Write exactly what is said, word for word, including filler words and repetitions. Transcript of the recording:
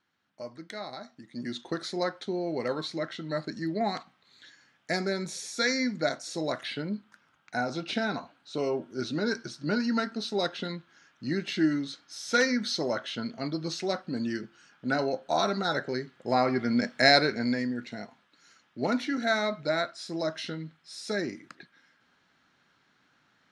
of the guy. You can use quick select tool, whatever selection method you want, and then save that selection as a channel. So as minute, as the minute you make the selection, you choose Save Selection under the Select menu, and that will automatically allow you to add it and name your channel. Once you have that selection saved,